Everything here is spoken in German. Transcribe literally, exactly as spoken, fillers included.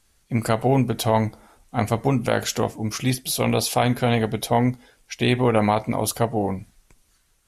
Im Carbonbeton, einem Verbundwerkstoff, umschließt besonders feinkörniger Beton Stäbe oder Matten aus Carbon.